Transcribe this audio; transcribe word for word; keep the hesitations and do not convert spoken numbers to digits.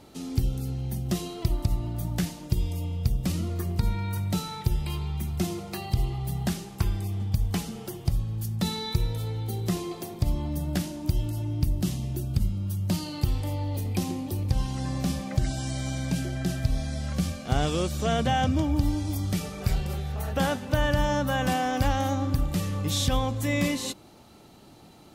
Un refrain d'amour, papa la balala, et chanter.